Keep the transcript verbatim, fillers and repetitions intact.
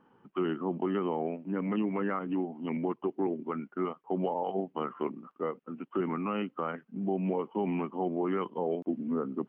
เคยเขาบ่ยังเอายังมาอยู่มายาอยู่ยังบ่ตกลงกันเถื่อเขาบ่เอาประชาชนก็มันจะเคยมันน้อยกายบ่เหมาะสมเขาบ่อยากเอากลุ่มเงินกับ